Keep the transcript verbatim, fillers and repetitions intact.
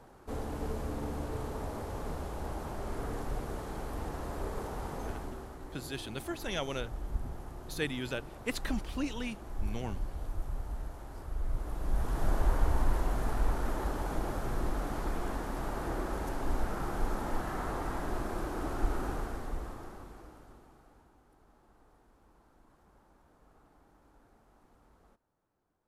Position. The first thing I want to say to you is that it's completely normal.